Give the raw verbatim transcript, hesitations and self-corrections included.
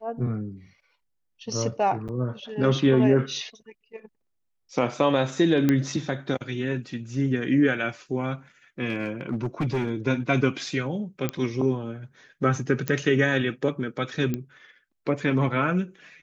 Hmm. Je sais Bon, tu pas. vois. Je, Donc, je il y a, il y a- pourrais, je faudrait que. ça semble assez le multifactoriel. Tu dis, il y a eu à la fois euh, beaucoup de, d'a- d'adoption, pas toujours. Euh, bon, c'était peut-être légal à l'époque, mais pas très, pas très moral.